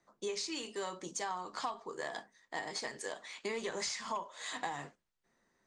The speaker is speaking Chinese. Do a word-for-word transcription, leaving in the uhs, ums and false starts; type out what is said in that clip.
也是一个比较靠谱的呃选择，因为有的时候呃。